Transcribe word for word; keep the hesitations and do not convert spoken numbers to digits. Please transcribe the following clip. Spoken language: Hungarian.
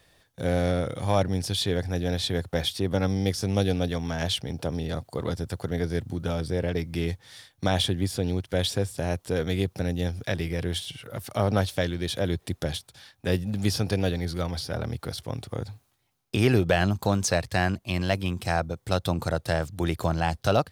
harmincas évek, negyvenes évek Pestjében, ami még szerintem nagyon-nagyon más, mint ami akkor volt. Tehát akkor még azért Buda azért eléggé máshogy viszonyult Pesthez, tehát még éppen egy ilyen elég erős, a, a nagy fejlődés előtti Pest, de egy, viszont egy nagyon izgalmas szellemi központ volt. Élőben, koncerten én leginkább Platon Karatev bulikon láttalak,